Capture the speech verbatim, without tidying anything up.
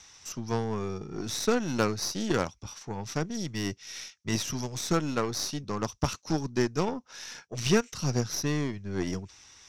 souvent, heu, seuls là aussi, alors parfois en famille, mais mais souvent seuls là aussi dans leur parcours d'aidant. On vient de traverser une et on